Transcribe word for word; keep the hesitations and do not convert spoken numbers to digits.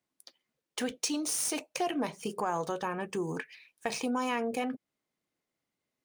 Dwyt ti'n sicr methu gweld o dan y dŵr, felly mae angen